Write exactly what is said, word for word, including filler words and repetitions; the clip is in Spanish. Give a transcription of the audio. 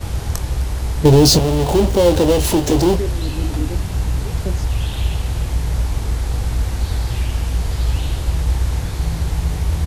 Pero eso no es mi culpa, capaz fuiste tú.